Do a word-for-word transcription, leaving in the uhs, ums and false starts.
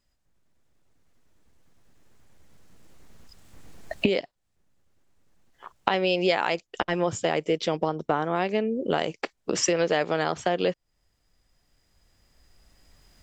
Yeah. I mean, yeah, I I must say I did jump on the bandwagon like as soon as everyone else started